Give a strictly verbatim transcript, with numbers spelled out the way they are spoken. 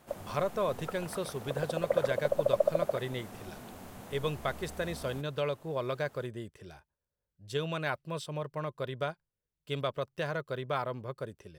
ଭାରତ ଅଧିକାଂଶ ସୁବିଧାଜନକ ଜାଗାକୁ ଦଖଲ କରିନେଇଥିଲା ଏବଂ ପାକିସ୍ତାନୀ ସୈନ୍ୟଦଳକୁ ଅଲଗା କରିଦେଇଥିଲା, ଯେଉଁମାନେ ଆତ୍ମସମର୍ପଣ କରିବା କିମ୍ବା ପ୍ରତ୍ୟାହାର କରିବା ଆରମ୍ଭ କରିଥିଲେ ।